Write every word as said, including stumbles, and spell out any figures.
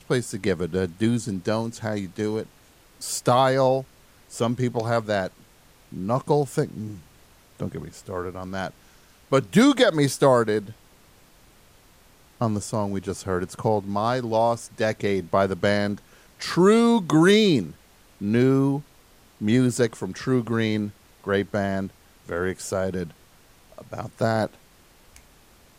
place to give it. Uh, do's and don'ts, how you do it. Style. Some people have that knuckle thing. Don't get me started on that. But do get me started on the song we just heard. It's called My Lost Decade by the band True Green. New music from True Green. Great band. Very excited about that.